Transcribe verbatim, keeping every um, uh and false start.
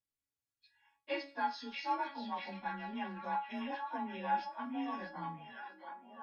Esta se usaba como acompañamiento en las comidas a medio de cambio.